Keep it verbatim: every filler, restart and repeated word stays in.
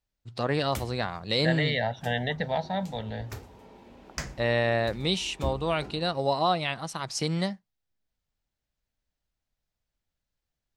بطريقه فظيعه ده لان ليه؟ عشان النت يبقى اصعب ولا ايه؟ آه مش موضوع كده، هو اه يعني اصعب سنه.